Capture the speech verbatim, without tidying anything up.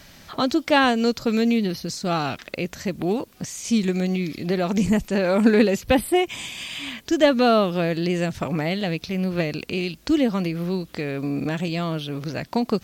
En tout cas, notre menu de ce soir est très beau, si le menu de l'ordinateur le laisse passer. Tout d'abord, les informels avec les nouvelles et tous les rendez-vous que Marie-Ange vous a concoctés.